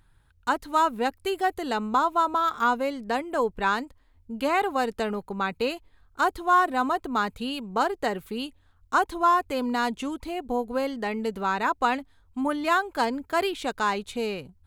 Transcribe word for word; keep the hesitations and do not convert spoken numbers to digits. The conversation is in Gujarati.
અથવા વ્યક્તિગત લંબાવવામાં આવેલ દંડ ઉપરાંત ગેરવર્તણૂક માટે અથવા રમતમાંથી બરતરફી અથવા તેમના જૂથે ભોગવેલ દંડ દ્વારા પણ મૂલ્યાંકન કરી શકાય છે.